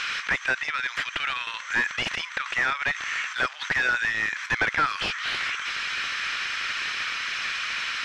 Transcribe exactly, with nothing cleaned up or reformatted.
expectativa de un futuro eh, distinto que abre la búsqueda de, de mercados.